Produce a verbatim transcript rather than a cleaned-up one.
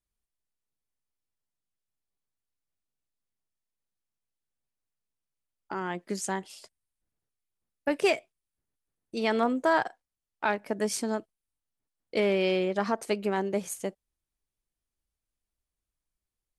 Aa, güzel. Peki yanında arkadaşını eee, rahat ve güvende hisset.